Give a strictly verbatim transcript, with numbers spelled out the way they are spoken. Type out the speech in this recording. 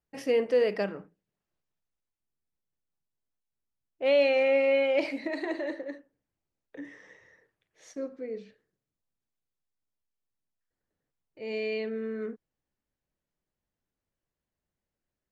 Accidente de carro. ¡Eh! Súper. Em,